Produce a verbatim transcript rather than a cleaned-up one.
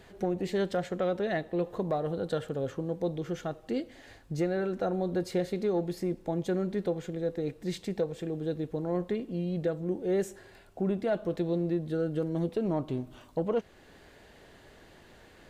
পঁয়ত্রিশ হাজার চারশো টাকা থেকে এক লক্ষ বারো হাজার চারশো টাকা, শূন্যপদ দুশো ষাটটি, জেনারেল তার মধ্যে ছিয়াশিটি, ওবিসি পঞ্চান্নটি, তপশিলি জাতি একত্রিশটি, তপশিলি উপজাতি পনেরোটি, ইডাব্লিউএস কুড়িটি আর প্রতিবন্ধীদের জন্য হচ্ছে নটি। ওপরে